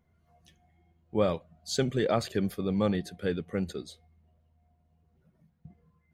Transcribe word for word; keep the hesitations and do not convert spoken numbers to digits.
Well, simply ask him for the money to pay the printers.